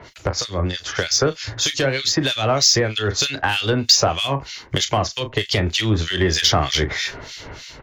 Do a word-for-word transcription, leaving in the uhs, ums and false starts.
personne va venir toucher à ça. Ceux qui auraient aussi de la valeur, c'est Anderson, Allen puis Savard, mais je pense pas que Kent Hughes veut les échanger.